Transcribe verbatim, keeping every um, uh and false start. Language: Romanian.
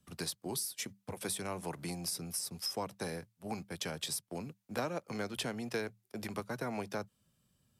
de spus și profesional vorbind sunt, sunt foarte bun pe ceea ce spun, dar îmi aduce aminte, din păcate am uitat